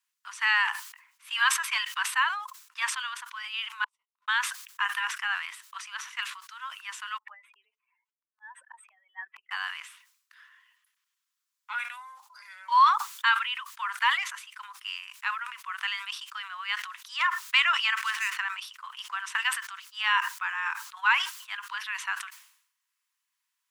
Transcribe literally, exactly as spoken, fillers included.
O sea, si vas hacia el pasado, ya solo vas a poder ir más, más atrás cada vez. O si vas hacia el futuro, ya solo puedes ir más hacia adelante cada vez. Ay, no. Eh... O abrir portales, así como que abro mi portal en México y me voy a Turquía, pero ya no puedes regresar a México. Y cuando salgas de Turquía para Dubái, ya no puedes regresar a Turquía.